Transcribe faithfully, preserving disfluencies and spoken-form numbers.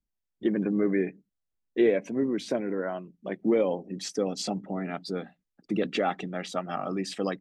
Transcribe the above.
even the movie, yeah, if the movie was centered around like Will, he'd still at some point have to have to get Jack in there somehow, at least for like